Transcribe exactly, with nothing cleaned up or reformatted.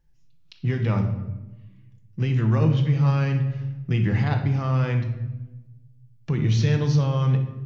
You're done. Leave your robes behind, leave your hat behind, put your sandals on,